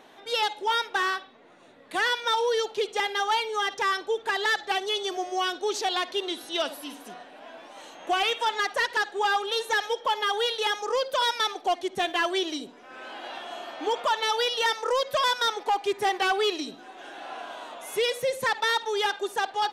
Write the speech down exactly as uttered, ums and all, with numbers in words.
Bie kwamba kama huyu kijana wenu ataanguka, labda nyinyi mumuangushe, lakini sio sisi. Kwa hivyo nataka kuwauliza, mko na William Ruto ama mko kitendawili? Mko na William Ruto ama mko kitendawili? Sisi sababu ya kusupport